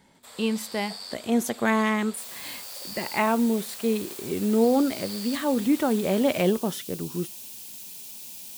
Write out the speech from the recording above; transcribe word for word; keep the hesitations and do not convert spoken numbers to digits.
Insta. Der er Instagram. Der er måske nogen... Vi har jo lyttere i alle aldre, skal du huske.